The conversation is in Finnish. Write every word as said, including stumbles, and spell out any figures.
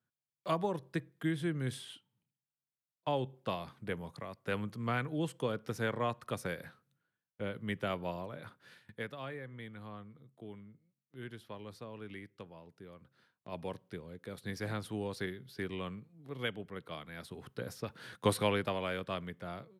aborttikysymys auttaa demokraatteja, mutta mä en usko, että se ratkaisee mitään vaaleja. Et aiemminhan, kun Yhdysvalloissa oli liittovaltion aborttioikeus, niin sehän suosi silloin republikaaneja suhteessa, koska oli tavallaan jotain, mitä